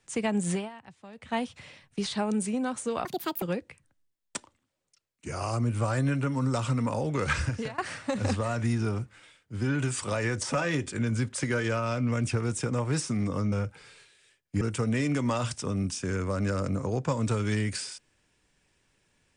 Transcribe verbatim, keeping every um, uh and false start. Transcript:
siebzigern sehr erfolgreich. Wie schauen Sie noch so auf die Zeit zurück? Ja, mit weinendem und lachendem Auge. Ja? Es war diese wilde, freie Zeit in den siebziger Jahren. Mancher wird es ja noch wissen. Und äh, wir haben Tourneen gemacht und wir waren ja in Europa unterwegs.